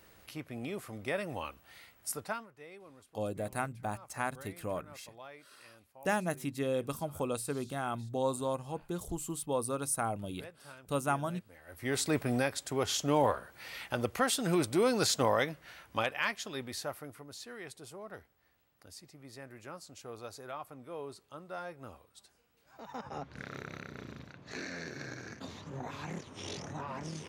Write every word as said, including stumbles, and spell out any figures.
قاعدتاً بدتر تکرار میشه. در نتیجه بخوام خلاصه بگم، بازارها به خصوص بازار سرمایه تا زمانی C T V's Andrew Johnson shows us it often goes undiagnosed.